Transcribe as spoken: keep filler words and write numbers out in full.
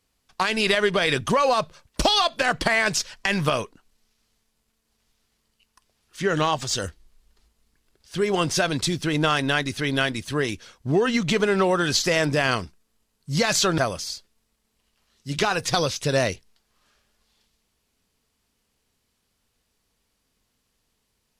I need everybody to grow up, pull up their pants, and vote. If you're an officer, three one seven, two three nine, nine three nine three, were you given an order to stand down? Yes or no? Tell us. You got to tell us today.